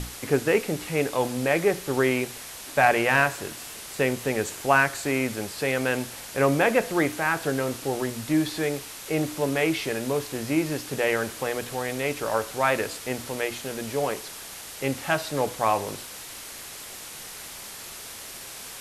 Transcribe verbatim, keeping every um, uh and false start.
because they contain omega three fatty acids. Same thing as flax seeds and salmon. And omega three fats are known for reducing inflammation, and most diseases today are inflammatory in nature. Arthritis, inflammation of the joints, intestinal problems.